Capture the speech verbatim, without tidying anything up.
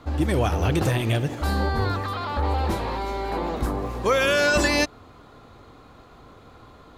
Give me a while, I'll get the hang of it. Well,